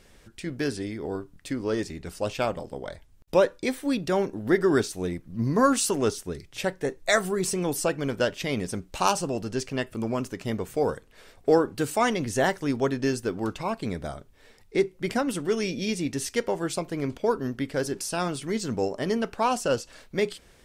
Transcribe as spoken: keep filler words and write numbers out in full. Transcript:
too busy or too lazy to flesh out all the way. But if we don't rigorously, mercilessly check that every single segment of that chain is impossible to disconnect from the ones that came before it, or define exactly what it is that we're talking about, it becomes really easy to skip over something important because it sounds reasonable, and in the process make